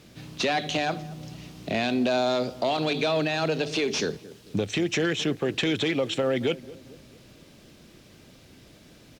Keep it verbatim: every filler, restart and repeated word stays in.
Jack Kemp, and uh, on we go now to the future. The future, Super Tuesday, looks very good.